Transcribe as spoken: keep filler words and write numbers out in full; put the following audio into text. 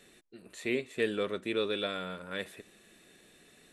Sí, sí, lo retiro de la A F.